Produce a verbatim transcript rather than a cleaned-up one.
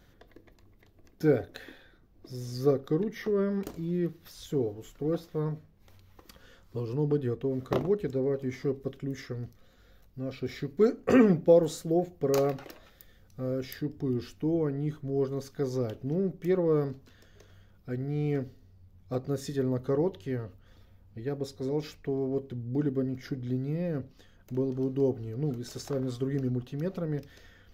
Так, закручиваем, и все, устройство должно быть готовым к работе. Давайте еще подключим наши щупы. Пару слов про э, щупы, что о них можно сказать. Ну, первое, они относительно короткие. Я бы сказал, что вот были бы они чуть длиннее, было бы удобнее. Ну, если сравнивать с другими мультиметрами,